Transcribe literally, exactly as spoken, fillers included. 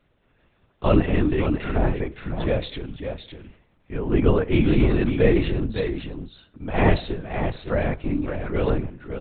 unending traffic congestion, illegal alien invasions, massive fracking and drilling.